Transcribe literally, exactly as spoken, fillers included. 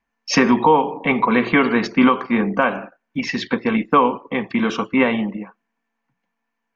Se educó en colegios de estilo occidental y se especializó en filosofía india.